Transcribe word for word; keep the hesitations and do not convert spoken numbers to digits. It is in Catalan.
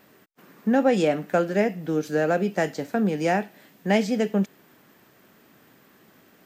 No veiem que el dret d'ús de l'habitatge familiar n'hagi de constituir